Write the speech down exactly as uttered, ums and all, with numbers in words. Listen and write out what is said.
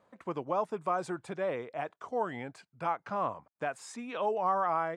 With a wealth advisor today at Corient dot com. That's C O R I